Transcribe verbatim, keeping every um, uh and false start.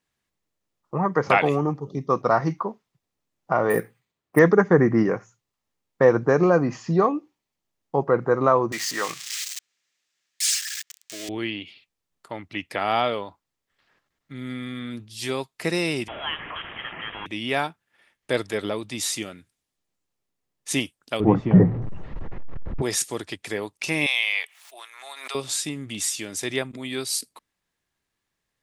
Vamos a empezar con Dale. uno un poquito trágico. A ver, ¿qué preferirías? ¿Perder la visión o perder la audición? Uy, complicado. Mm, yo creería perder la audición. Sí, la ¿Por qué? audición. Pues porque creo que un mundo sin visión sería muy oscuro